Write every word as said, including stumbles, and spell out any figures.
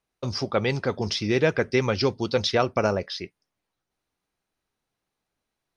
Enfocament que considera que té major potencial per a l'èxit.